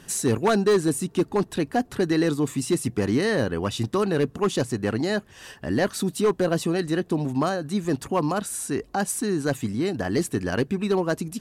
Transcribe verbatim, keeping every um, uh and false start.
rwandaises ainsi que contre quatre de leurs officiers supérieurs. Washington reproche à ces dernières leur soutien opérationnel direct au mouvement du vingt-trois mars à ses affiliés dans l'Est de la République démocratique du